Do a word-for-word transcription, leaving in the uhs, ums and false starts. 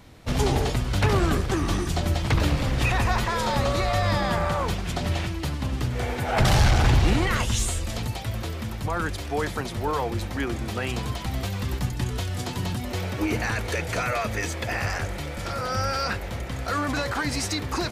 Nice! Margaret's boyfriends were always really lame. We have to cut off his path. Uh, I remember that crazy steep cliff